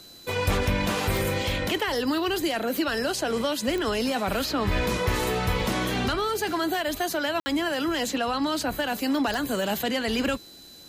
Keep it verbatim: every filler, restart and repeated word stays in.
¿Qué tal? Muy buenos días. Reciban los saludos de Noelia Barroso. Vamos a comenzar esta soleada mañana de lunes y lo vamos a hacer haciendo un balance de la Feria del Libro